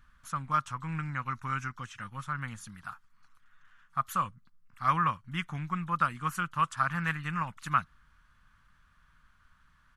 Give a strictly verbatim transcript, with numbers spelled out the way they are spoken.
성과 적응 능력을 보여줄 것이라고 설명했습니다. 앞서 아울러 미 공군보다 이것을 더 잘 해낼 리는 없지만